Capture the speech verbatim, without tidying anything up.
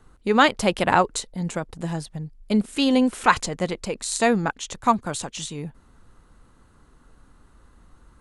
You might take it out, interrupted the husband, in feeling flattered that it takes so much to conquer such as you.